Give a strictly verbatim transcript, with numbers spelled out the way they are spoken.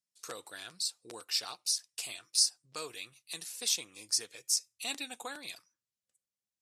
programs, workshops, camps, boating and fishing exhibits, and an aquarium.